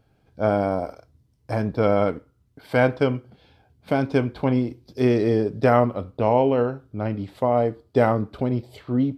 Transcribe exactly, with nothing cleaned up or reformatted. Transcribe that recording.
uh, and uh, Phantom, Phantom twenty uh, down a dollar ninety-five, down twenty-three